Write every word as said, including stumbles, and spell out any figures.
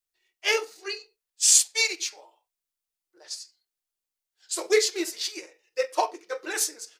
Every spiritual blessing. So which means here, the topic, the blessings